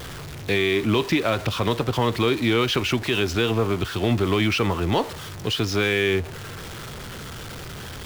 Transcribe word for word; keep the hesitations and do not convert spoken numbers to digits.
לא תהיה, התחנות הפחמיות לא ישמשו כרזרבה ובחירום ולא יהיו שם ערימות? או שזה...